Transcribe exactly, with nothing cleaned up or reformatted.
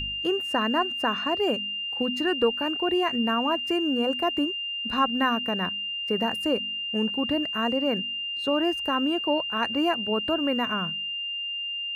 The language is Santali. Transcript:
ᱤᱧ ᱥᱟᱱᱟᱢ ᱥᱟᱦᱟᱨ ᱨᱮ ᱠᱷᱩᱪᱨᱟᱹ ᱫᱳᱠᱟᱱ ᱠᱚ ᱨᱮᱭᱟᱜ ᱱᱟᱶᱟ ᱪᱮᱱ ᱧᱮᱞ ᱠᱟᱛᱮᱧ ᱵᱷᱟᱵᱽᱱᱟ ᱟᱠᱟᱱᱟ ᱪᱮᱫᱟᱜ ᱥᱮ ᱩᱱᱠᱩ ᱴᱷᱮᱱ ᱟᱞᱮᱨᱮᱱ ᱥᱚᱨᱮᱥ ᱠᱟᱹᱢᱤᱭᱟᱹ ᱠᱚ ᱟᱫ ᱨᱮᱭᱟᱜ ᱵᱚᱛᱚᱨ ᱢᱮᱱᱟᱜᱼᱟ ᱾